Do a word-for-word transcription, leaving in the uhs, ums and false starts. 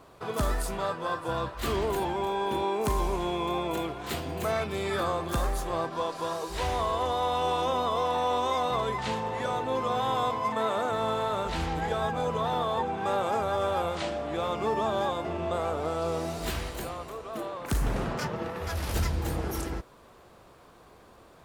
Ağlatma baba dur, məni ağlatma baba vay. Yanıram mən, yanıram mən, yanıram mən.